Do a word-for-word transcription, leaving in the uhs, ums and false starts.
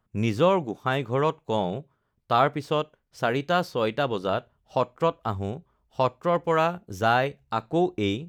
নিজৰ গোঁসাই ঘৰত কওঁ তাৰপিছত চাৰিটা ছয়টা বজাত সত্ৰত আহোঁ সত্ৰৰ পৰা যাই আকৌ এই